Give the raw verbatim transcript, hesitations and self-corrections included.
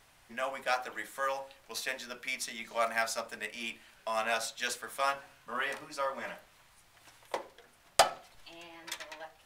No, we got the referral. We'll send you the pizza. You go out and have something to eat on us just for fun. Maria, who's our winner?